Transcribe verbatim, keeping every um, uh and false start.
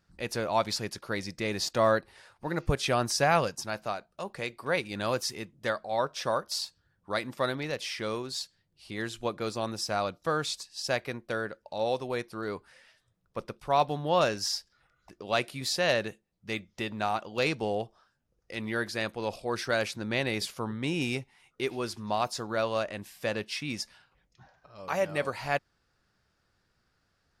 It's a, obviously it's a crazy day to start. We're going to put you on salads. And I thought, okay, great. You know, it's it. There are charts right in front of me that shows here's what goes on the salad first, second, third, all the way through. But the problem was, like you said, they did not label, in your example, the horseradish and the mayonnaise. For me, it was mozzarella and feta cheese. Oh, I had no. never had